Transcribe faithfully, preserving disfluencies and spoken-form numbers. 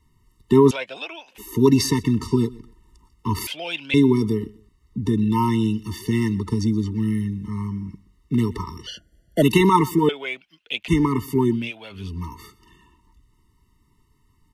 There was like a little forty second clip of Floyd Mayweather denying a fan because he was wearing um, nail polish. And it came out of Floyd. It came out of Floyd Mayweather's mouth.